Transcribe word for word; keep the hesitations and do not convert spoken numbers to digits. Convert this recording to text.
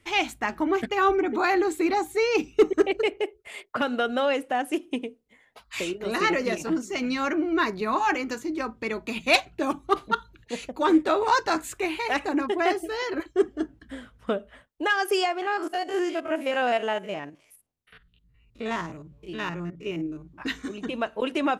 esta? ¿Cómo este hombre puede lucir así? Cuando no está así. Claro, ya es un señor mayor, entonces yo, ¿pero qué es esto? ¿Cuánto Botox? ¿Qué es esto? No puede ser. No, sí, a mí no me gusta, entonces yo prefiero ver las de antes. Claro, sí. Claro, entiendo. Última, última